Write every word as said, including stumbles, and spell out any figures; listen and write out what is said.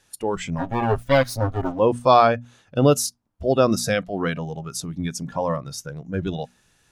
distortion. I'll go to effects and I'll go to lo-fi, and let's pull down the sample rate a little bit so we can get some color on this thing. Maybe a little.